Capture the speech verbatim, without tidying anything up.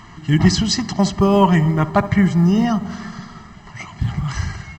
Il y a eu des soucis de transport et il n'a pas pu venir.